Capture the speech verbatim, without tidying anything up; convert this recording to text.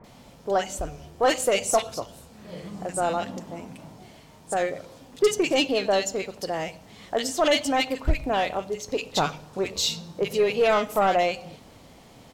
bless them, bless their socks off, as I like to think. So just be thinking of those people today. I just wanted to make a quick note of this picture, which, if you were here on Friday,